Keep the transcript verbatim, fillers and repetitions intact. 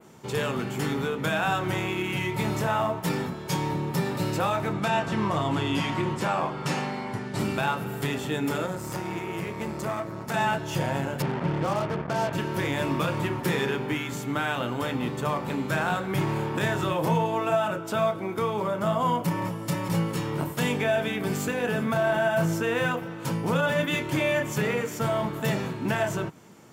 Tell the truth about me, you can talk. Talk about your mama, you can talk. About the fish in the sea, you can talk about China. Talk about Japan, but you better be smiling when you're talking about me. There's a whole lot of talking going on. I think I've even said it myself. Well, if you can't say something nice about